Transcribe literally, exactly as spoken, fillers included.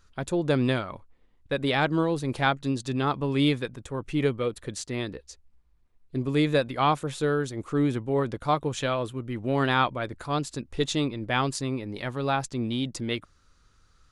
I told them no, that the admirals and captains did not believe that the torpedo boats could stand it, and believed that the officers and crews aboard the cockleshells would be worn out by the constant pitching and bouncing and the everlasting need to make